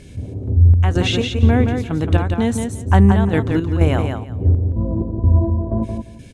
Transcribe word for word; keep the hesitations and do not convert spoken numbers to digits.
As a shape emerges from the darkness, another blue whale.